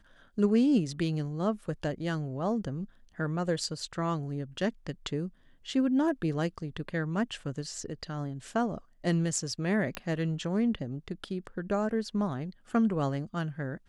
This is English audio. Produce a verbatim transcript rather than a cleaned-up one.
Louise being in love with that young Weldon her mother so strongly objected to, she would not be likely to care much for this Italian fellow, and Missus Merrick had enjoined him to keep her daughter's mind from dwelling on her